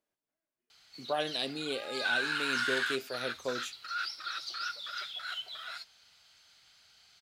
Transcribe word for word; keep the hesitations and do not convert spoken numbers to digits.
brought in Ime, Ime Udoka for head coach.